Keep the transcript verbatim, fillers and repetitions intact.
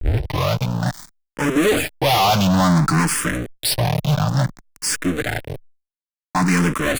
Well, I mean, one girlfriend, so, you know, I'm not scuba diving. All the other girls